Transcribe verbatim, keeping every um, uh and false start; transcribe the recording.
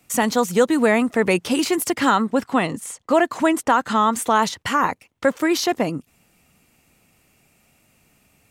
essentials you'll be wearing for vacations to come with Quince. Go to quince.com slash pack for free shipping.